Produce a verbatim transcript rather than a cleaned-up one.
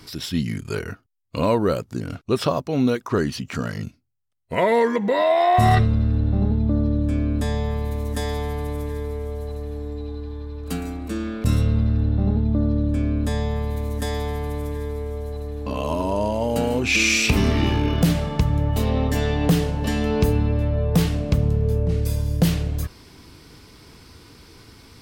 to see you there. All right, then. Let's hop on that crazy train. All aboard! Oh, shit.